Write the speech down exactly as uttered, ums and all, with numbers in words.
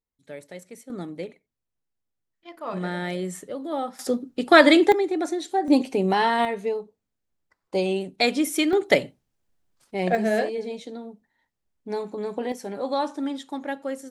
Stories, tá? Esqueci o nome dele. E agora? Mas eu gosto. E quadrinho também tem bastante quadrinho, que tem Marvel, tem. É D C não tem. É, D C Aham. a gente não, não, não coleciona. Eu gosto também de comprar coisas